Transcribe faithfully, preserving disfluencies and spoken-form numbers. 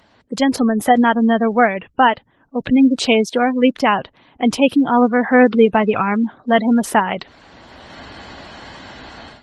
The gentleman said not another word, but, opening the chaise door, leaped out, and taking Oliver hurriedly by the arm, led him aside.